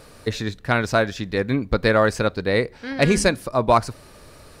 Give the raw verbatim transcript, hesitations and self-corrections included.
She kind of decided she didn't, but they'd already set up the date. Mm-hmm. And he sent a box of